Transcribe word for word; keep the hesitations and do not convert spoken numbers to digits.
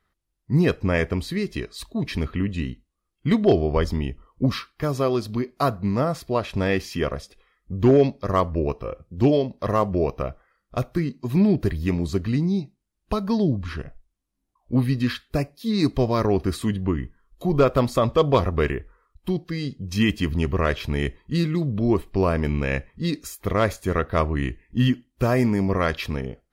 Нет на этом свете скучных людей. Любого возьми, уж, казалось бы, одна сплошная серость. Дом, работа, дом, работа. А ты внутрь ему загляни поглубже. Увидишь такие повороты судьбы, куда там Санта-Барбаре. Тут и дети внебрачные, и любовь пламенная, и страсти роковые, и тайны мрачные.